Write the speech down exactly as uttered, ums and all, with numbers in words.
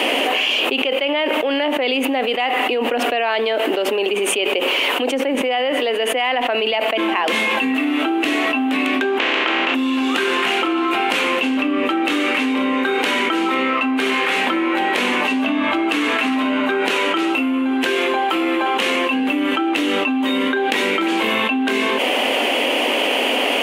y que tengan una feliz Navidad y un próspero año dos mil diecisiete. Muchas felicidades les desea la familia Pet House.